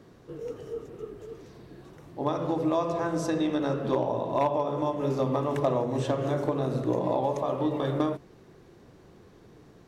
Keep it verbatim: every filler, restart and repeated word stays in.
اومد گفت لا تنسنی من الدعا. آقا امام رضا منو فراموشم نکن از دعا. آقا فرمود من